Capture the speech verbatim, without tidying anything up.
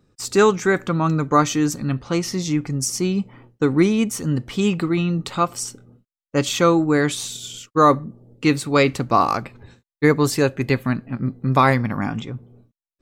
still drift among the brushes, and in places you can see the reeds and the pea-green tufts that show where scrub gives way to bog. You're able to see like the different environment around you.